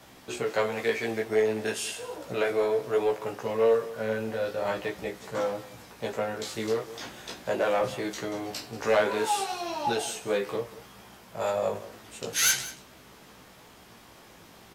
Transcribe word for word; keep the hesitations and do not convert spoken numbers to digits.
For communication between this LEGO remote controller and uh, the HiTechnic uh, infrared receiver, and allows you to drive this this vehicle. Uh, so